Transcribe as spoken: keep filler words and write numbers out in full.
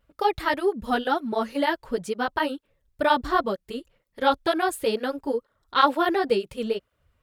ଙ୍କଠାରୁ ଭଲ ମହିଳା ଖୋଜିବା ପାଇଁ ପ୍ରଭାବତୀ ରତନ ସେନ୍‌ଙ୍କୁ ଆହ୍ୱାନ ଦେଇଥିଲେ ।